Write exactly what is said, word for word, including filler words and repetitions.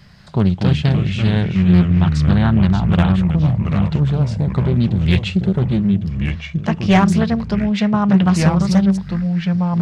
Jako líto, že, že Maximilián nemá brášku, no to už asi jakoby mít větší tu rodinu. Tak já vzhledem k tomu, že mám dva sourozenci,